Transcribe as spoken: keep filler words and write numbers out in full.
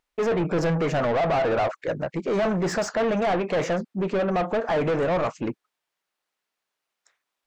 Is a representation होगा bar graph के अंदर। ठीक है, ये हम डिस्कस कर लेंगे आगे क्वेश्चन भी, केवल मैं आपको एक आइडिया दे रहा हूँ रफली।